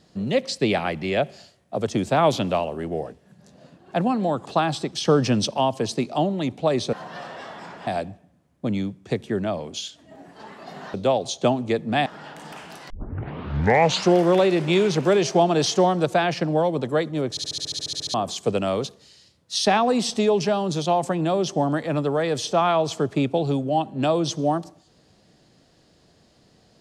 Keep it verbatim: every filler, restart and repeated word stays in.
nixed the idea of a two thousand dollar reward. At one more plastic surgeon's office, the only place I had when you pick your nose. Adults don't get mad. Nostril-related news, a British woman has stormed the fashion world with a great new ex for the nose. Sally Steele Jones is offering nose warmer in an array of styles for people who want nose warmth